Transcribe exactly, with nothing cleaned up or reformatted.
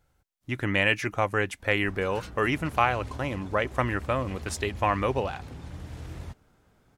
You can manage your coverage, pay your bill, or even file a claim right from your phone with the State Farm mobile app.